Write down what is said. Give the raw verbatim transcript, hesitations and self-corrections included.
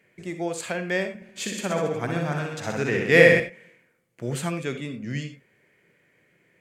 새기고 삶에 실천하고 반영하는 자들에게 보상적인 유익